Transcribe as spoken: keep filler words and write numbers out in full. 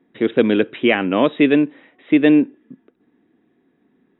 chi wrth ymyl y piano, sydd yn, sydd yn